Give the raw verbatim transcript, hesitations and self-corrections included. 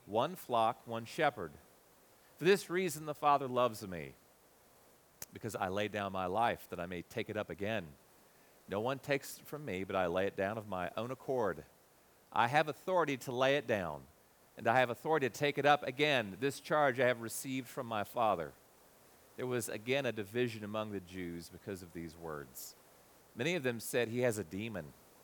one flock, one shepherd. For this reason the Father loves me, because I lay down my life that I may take it up again. No one takes it from me, but I lay it down of my own accord. I have authority to lay it down, and I have authority to take it up again. This charge I have received from my Father. There was again a division among the Jews because of these words. Many of them said, he has a demon.